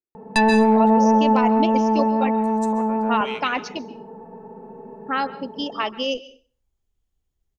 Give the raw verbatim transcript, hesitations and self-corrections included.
और उसके बाद में इसके ऊपर, कांच का था हाँ तो ये कांच के, हाँ क्योंकि आगे